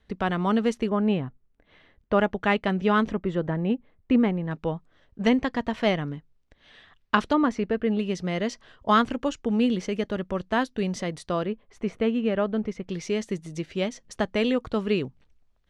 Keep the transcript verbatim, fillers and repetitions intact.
Τη παραμόνευε στη γωνία. Τώρα που κάηκαν δυο άνθρωποι ζωντανοί, τι μένει να πω. Δεν τα καταφέραμε. Αυτό μας είπε πριν λίγες μέρες ο άνθρωπος που μίλησε για το ρεπορτάζ του Inside Story στη στέγη γερόντων της Εκκλησίας της Τζιτζιφιές στα τέλη Οκτωβρίου.